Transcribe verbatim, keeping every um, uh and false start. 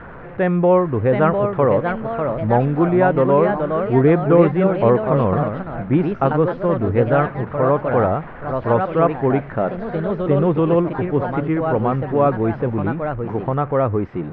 ছেপ্টেম্বৰ দুহেজাৰ ওঠৰত মংগোলিয়া দলৰ উৰেবডৰ্জিন অৰখনৰ বিশ আগষ্ট দুহেজাৰ ওঠৰত কৰা প্ৰস্ৰাৱ পৰীক্ষাত ষ্টেন'জোলল উপস্থিতিৰ প্ৰমাণ পোৱা গৈছে বুলি ঘোষণা কৰা হৈছিল।